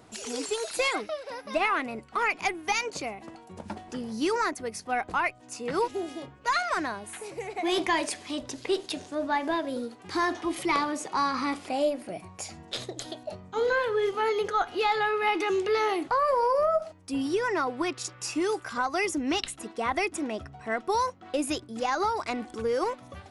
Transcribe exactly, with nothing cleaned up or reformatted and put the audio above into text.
painting too. They're on an art adventure. Do you want to explore art too? Vámonos! We're going to paint a picture for my mummy. Purple flowers are her favourite. Oh no, we've only got yellow, red and blue. Oh! Do you know which two colours mix together to make purple? Is it yellow and blue?